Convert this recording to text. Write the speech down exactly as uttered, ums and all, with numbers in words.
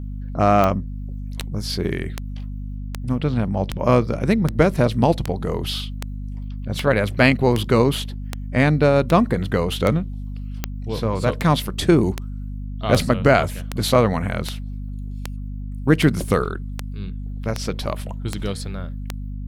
Um, let's see. No, it doesn't have multiple. Uh, I think Macbeth has multiple ghosts. That's right. It has Banquo's ghost and uh, Duncan's ghost, doesn't it? Well, so, so that counts for two. Uh, That's so, Macbeth. Okay. This other one has Richard the Third. Mm. That's the tough one. Who's the ghost in that?